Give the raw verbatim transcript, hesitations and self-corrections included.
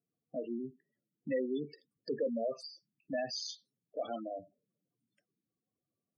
a hi newid y gymorth nes gwahanol.